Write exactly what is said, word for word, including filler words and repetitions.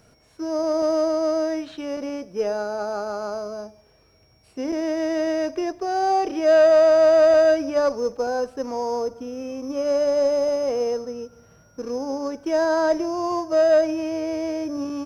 Сочердя, цык паря, я вы посмотрели, рутя любая.